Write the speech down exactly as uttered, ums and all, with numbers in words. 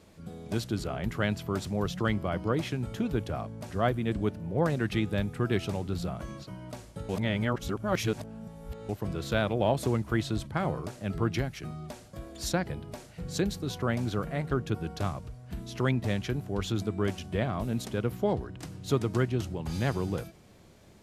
This design transfers more string vibration to the top, driving it with more energy than traditional designs. From the saddle also increases power and projection. Second, since the strings are anchored to the top, string tension forces the bridge down instead of forward, so the bridges will never lift.